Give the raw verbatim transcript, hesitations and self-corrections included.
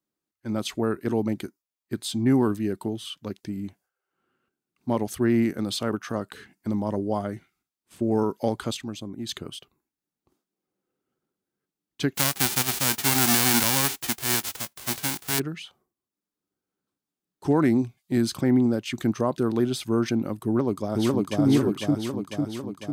And that's where it'll make it its newer vehicles like the Model three and the Cybertruck and the Model Y for all customers on the East Coast. TikTok has set aside two hundred million dollars to pay its top content creators. Corning is claiming that you can drop their latest version of Gorilla Glass Gorilla Glass, Gorilla Glass, Gorilla Glass, Gorilla Glass,